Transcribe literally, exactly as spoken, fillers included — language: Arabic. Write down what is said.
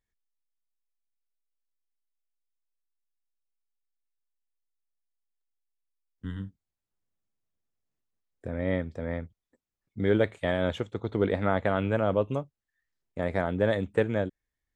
مهم. تمام تمام. بيقول لك يعني انا شفت كتب ال- احنا كان عندنا بطنه، يعني كان عندنا internal